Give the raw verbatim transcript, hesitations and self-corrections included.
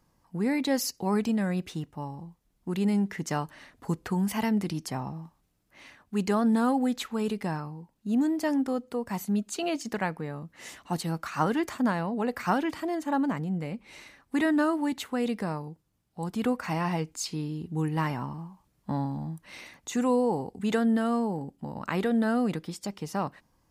We're just ordinary people. 우리는 그저 보통 사람들이죠. We don't know which way to go. 이 문장도 또 가슴이 찡해지더라고요. 아, 제가 가을을 타나요? 원래 가을을 타는 사람은 아닌데. We don't know which way to go. 어디로 가야 할지 몰라요. 어, 주로 we don't know, 뭐 I don't know 이렇게 시작해서